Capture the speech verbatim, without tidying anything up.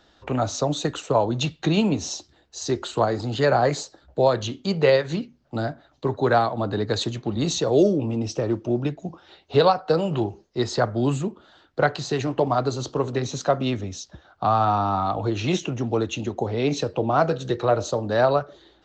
importunação sexual e de crimes sexuais em gerais, pode e deve, né, procurar uma delegacia de polícia ou o Ministério Público relatando esse abuso para que sejam tomadas as providências cabíveis. A, o registro de um boletim de ocorrência, a tomada de declaração dela,